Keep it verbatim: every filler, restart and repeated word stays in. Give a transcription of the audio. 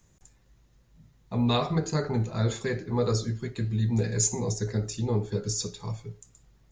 Am Nachmittag nimmt Alfred immer das übrig gebliebene Essen aus der Kantine und fährt es zur Tafel.